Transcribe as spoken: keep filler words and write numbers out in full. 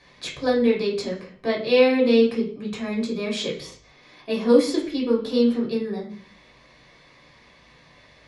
much plunder they took, but ere they could return to their ships, a host of people came from inland,